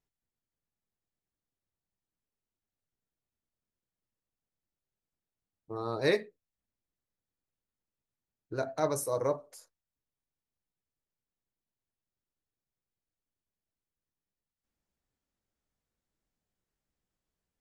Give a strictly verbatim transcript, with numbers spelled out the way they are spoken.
آه ايه. لا بس قربت.